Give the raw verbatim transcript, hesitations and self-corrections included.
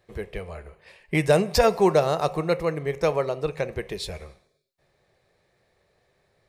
పెట్టేవాడు. ఇదంతా కూడా అక్కడున్నటువంటి మిగతా వాళ్ళందరూ కనిపెట్టేశారు.